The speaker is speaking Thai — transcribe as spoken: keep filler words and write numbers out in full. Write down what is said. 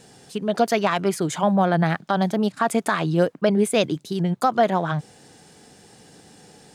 คิดมันก็จะย้ายไปสู่ช่องมรณะตอนนั้นจะมีค่าใช้จ่ายเยอะเป็นพิเศษอีกทีนึงก็ไประวัง